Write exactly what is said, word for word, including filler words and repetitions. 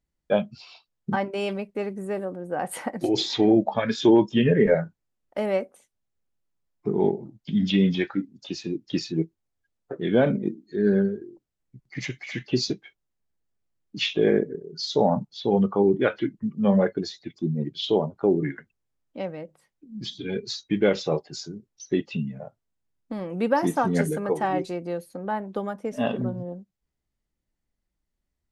Yani Anne yemekleri güzel olur zaten. o soğuk, hani soğuk yenir ya, Evet. o ince ince kı- kesilip kesilip. E ben e, küçük küçük kesip işte soğan, soğanı kavur, ya Türk- normal klasik Türk yemeği gibi soğanı kavuruyorum. Evet. Üstüne biber salçası, zeytinyağı, Hmm, biber salçası zeytinyağıyla mı kavuruyorum. tercih ediyorsun? Ben domates Yani kullanıyorum.